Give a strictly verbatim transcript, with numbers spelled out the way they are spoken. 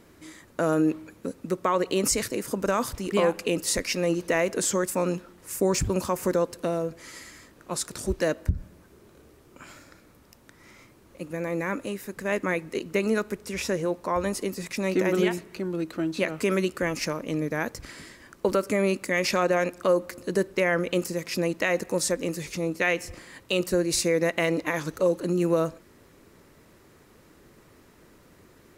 een bepaalde inzicht heeft gebracht, die ja. ook intersectionaliteit een soort van voorsprong gaf voor dat, uh, als ik het goed heb. Ik ben haar naam even kwijt, maar ik, ik denk niet dat Patricia Hill Collins intersectionaliteit Kimberly, heeft. Kimberly Crenshaw. Ja, Kimberly Crenshaw, inderdaad. Opdat Kimberly Crenshaw dan ook de term intersectionaliteit, het concept intersectionaliteit introduceerde en eigenlijk ook een nieuwe